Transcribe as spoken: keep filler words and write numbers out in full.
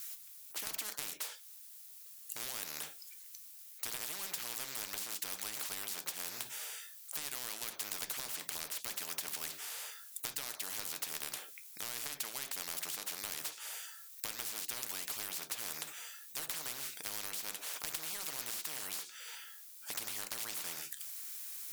Chapter eight. one. Did anyone tell them that Missus Dudley clears at ten? Theodora looked into the coffee pot speculatively. The doctor hesitated. I hate to wake them after such a night, but Missus Dudley clears at ten. They're coming, Eleanor said. I can hear them on the stairs. I can hear everything.